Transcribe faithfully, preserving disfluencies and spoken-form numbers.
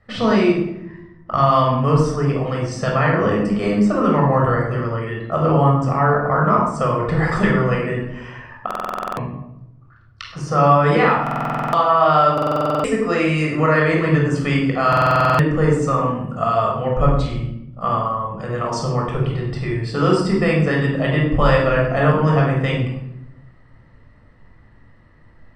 Actually, um, mostly only semi-related to games. Some of them are more directly related. Other ones are, are not so directly related. Um, so, yeah. Uh, basically, what I mainly did this week, uh, I did play some uh, more P U B G. Um, and then also more Toukiden two. So those two things I did I did play, but I, I don't really have anything